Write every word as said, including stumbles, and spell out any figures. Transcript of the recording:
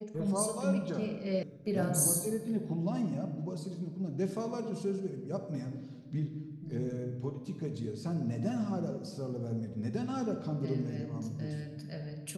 konusu tabii ki Defalarca e, ya bu biraz basiretini kullan ya. Bu basiretini kullan. Defalarca söz verip yapmayan bir e, politikacıya sen neden hala ısrarla vermedin? Neden hala kandırılmaya devam evet, ediyorsun? evet, evet.